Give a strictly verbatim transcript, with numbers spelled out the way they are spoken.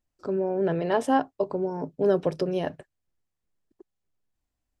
¿Como una amenaza o como una oportunidad?